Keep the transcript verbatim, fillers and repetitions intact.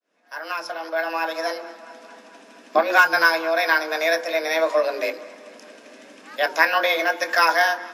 அருணாசலம் வேளமாளிகன் பொன்காந்தன் ஆகியோரை நான் இந்த நேரத்தில் நினைவு கொள்கின்றேன். தன்னுடைய இனத்துக்காக